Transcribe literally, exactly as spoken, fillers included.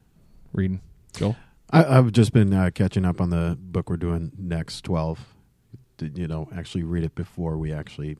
reading? Joel? I, I've just been uh, catching up on the book we're doing next, twelve. To, you know, actually read it before we actually